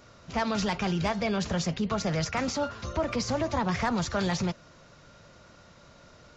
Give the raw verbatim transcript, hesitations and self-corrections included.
Damos la calidad de nuestros equipos de descanso porque solo trabajamos con las mejores.